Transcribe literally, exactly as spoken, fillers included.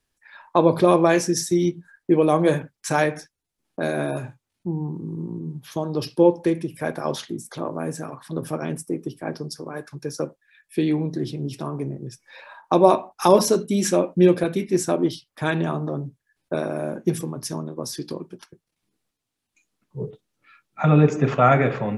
Aber klarerweise ist sie über lange Zeit äh, von der Sporttätigkeit ausschließt, klarerweise auch von der Vereinstätigkeit und so weiter und deshalb für Jugendliche nicht angenehm ist. Aber außer dieser Myokarditis habe ich keine anderen äh, Informationen, was Hydrol betrifft. Gut. Allerletzte Frage von